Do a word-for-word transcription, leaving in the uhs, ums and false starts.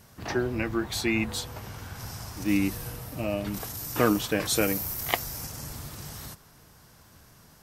Never exceeds the um, thermostat setting.